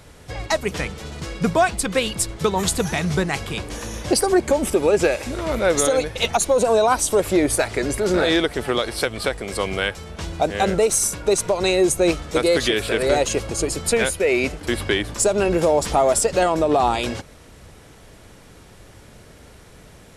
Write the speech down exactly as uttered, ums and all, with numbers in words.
everything. The bike to beat belongs to Ben Bernecki. It's not very comfortable, is it? No, no, but only, it, I suppose it only lasts for a few seconds, doesn't no, it? You're looking for like seven seconds on there. And, yeah. and this this button here is the, the, gear, the shifter, gear shifter, the air shifter. So it's a two-speed. Yeah, two-speed. seven hundred horsepower. Sit there on the line.